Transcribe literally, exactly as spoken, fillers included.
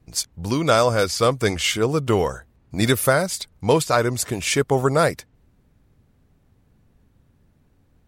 Blue Nile has something she'll adore. Need it fast? Most items can ship overnight.